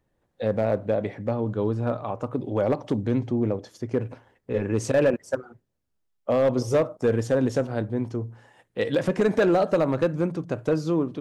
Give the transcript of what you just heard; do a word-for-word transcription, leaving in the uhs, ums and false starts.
آه، بقى بقى بيحبها واتجوزها اعتقد، وعلاقته ببنته لو تفتكر الرساله اللي سابها. اه بالظبط، الرساله اللي سابها لبنته. آه، لا فاكر انت اللقطه لما كانت بنته بتبتزه